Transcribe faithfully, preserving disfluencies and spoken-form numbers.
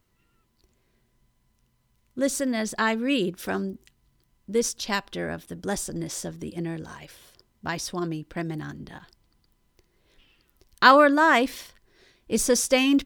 Listen as I read from this chapter of The Blessedness of the Inner Life by Swami Premananda. Our life is sustained